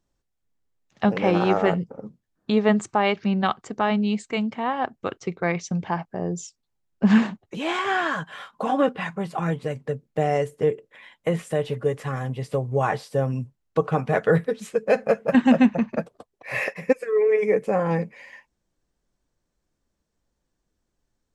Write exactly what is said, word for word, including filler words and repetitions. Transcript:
And then Okay, I you've add in, them. you've inspired me not to buy new skincare, but to grow some peppers. Yeah, growing peppers are like the best. They're, it's such a good time just to watch them become peppers. It's a really good time.